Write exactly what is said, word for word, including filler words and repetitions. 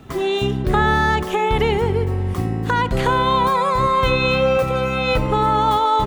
開ける赤いリボ